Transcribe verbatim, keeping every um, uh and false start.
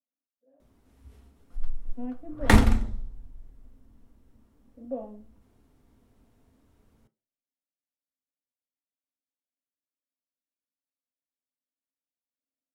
Ah, que bom. Que bom.